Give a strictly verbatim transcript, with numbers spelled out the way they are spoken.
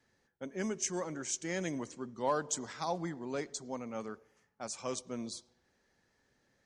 an immature understanding with regard to how we relate to one another as husbands